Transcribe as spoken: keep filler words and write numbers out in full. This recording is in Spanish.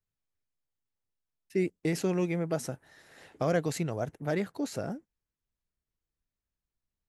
Sí, eso es lo que me pasa. Ahora cocino var- varias cosas, ¿eh?